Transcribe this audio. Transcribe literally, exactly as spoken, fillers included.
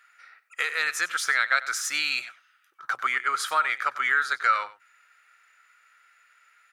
And it's interesting, I got to see a couple years, it was funny, a couple years ago,